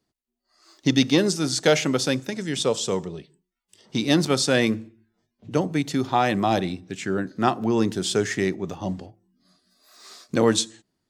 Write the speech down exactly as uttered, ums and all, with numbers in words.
He begins the discussion by saying, think of yourself soberly. He ends by saying, don't be too high and mighty that you're not willing to associate with the humble. In other words,